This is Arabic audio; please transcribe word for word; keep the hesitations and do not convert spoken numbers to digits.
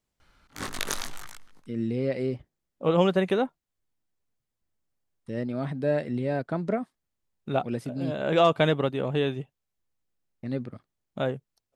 اللي هي ايه؟ قولهم لي تاني كده. تاني واحدة اللي هي كامبرا لا. ولا سيدني؟ اه آه، كانبرا دي، اه هي دي. كانبرا. ايوه.